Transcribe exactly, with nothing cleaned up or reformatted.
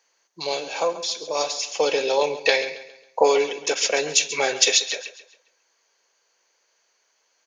Mulhouse was for a long time called the French Manchester.